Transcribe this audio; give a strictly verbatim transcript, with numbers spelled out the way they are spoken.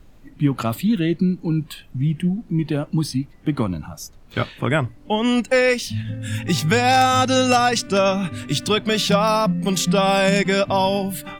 Biografie reden und wie du mit der Musik begonnen hast. Ja, voll gern. Und ich, ich werde leichter, ich drück mich ab und steige auf.